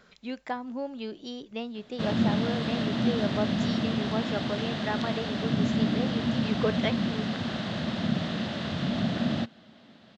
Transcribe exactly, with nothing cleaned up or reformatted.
You come home, you eat, then you take your shower, then you play your PUB-G, then you watch your Korean drama, then you go to sleep, then you think you got time to